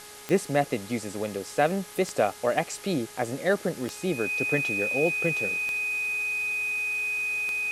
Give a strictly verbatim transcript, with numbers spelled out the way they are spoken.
This method uses Windows seven, Vista, or X P as an AirPrint receiver to print to your old printer.